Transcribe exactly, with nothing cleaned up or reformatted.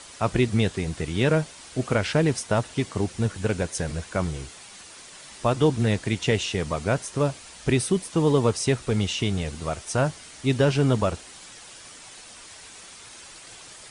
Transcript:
а предметы интерьера украшали вставки крупных драгоценных камней. Подобное кричащее богатство присутствовало во всех помещениях дворца и даже на борту.